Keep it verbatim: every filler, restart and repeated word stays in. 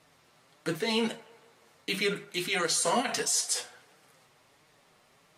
But then, if you if you're a scientist,